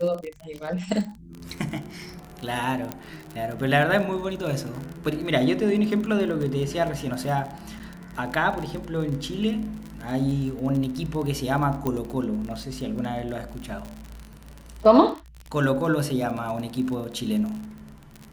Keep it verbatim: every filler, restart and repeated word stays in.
todo piensas igual. Claro, claro, pero la verdad es muy bonito eso. Mira, yo te doy un ejemplo de lo que te decía recién, o sea, acá, por ejemplo, en Chile hay un equipo que se llama Colo Colo, no sé si alguna vez lo has escuchado. ¿Cómo? Colo Colo se llama un equipo chileno.